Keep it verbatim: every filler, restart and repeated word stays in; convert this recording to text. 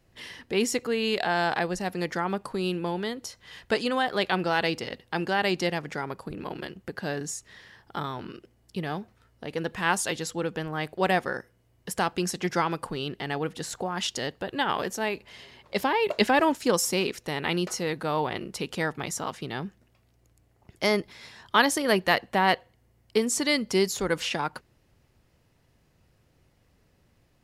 Basically, uh, I was having a drama queen moment. But you know what? Like, I'm glad I did. I'm glad I did have a drama queen moment because, um, you know, like in the past, I just would have been like, whatever, stop being such a drama queen. And I would have just squashed it. But no, it's like, if I if I don't feel safe, then I need to go and take care of myself, you know? And honestly, like that that incident did sort of shock